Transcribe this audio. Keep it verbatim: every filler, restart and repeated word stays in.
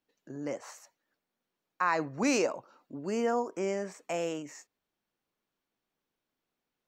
list. I will. Will is a